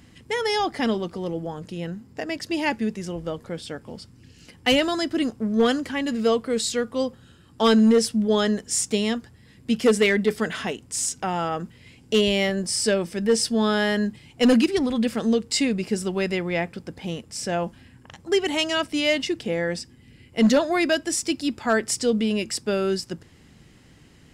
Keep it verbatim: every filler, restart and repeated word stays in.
Now they all kind of look a little wonky, and that makes me happy with these little Velcro circles. I am only putting one kind of the Velcro circle on this one stamp because they are different heights. Um, and so for this one, and they'll give you a little different look too because of the way they react with the paint. So leave it hanging off the edge, who cares? And don't worry about the sticky part still being exposed. The